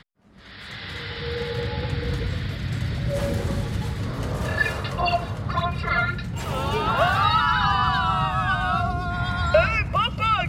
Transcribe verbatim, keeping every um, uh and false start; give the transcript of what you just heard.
Hey, Papa,